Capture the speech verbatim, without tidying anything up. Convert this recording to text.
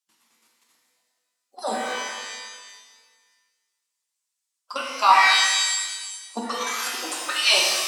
어, 그러니까. 어, 그- 그게